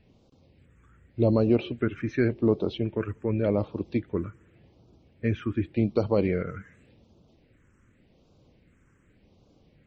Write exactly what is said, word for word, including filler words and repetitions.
La mayor superficie de explotación corresponde a la frutícola, en sus distintas variedades.